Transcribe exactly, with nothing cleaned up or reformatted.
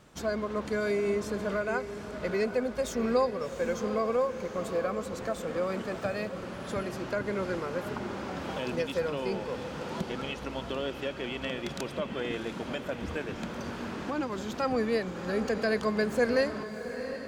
Sabemos lo que hoy se cerrará. Evidentemente es un logro, pero es un logro que consideramos escaso. Yo intentaré solicitar que nos den más veces. El ministro, cero coma cinco. El ministro Montoro decía que viene dispuesto a que le convenzan ustedes. Bueno, pues eso está muy bien. Yo intentaré convencerle.